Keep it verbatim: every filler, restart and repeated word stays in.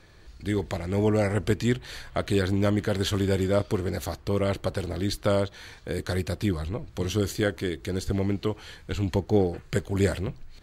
Digo, para no volver a repetir aquellas dinámicas de solidaridad pues benefactoras, paternalistas, eh, caritativas, ¿no? Por eso decía que, que en este momento es un poco peculiar, ¿no?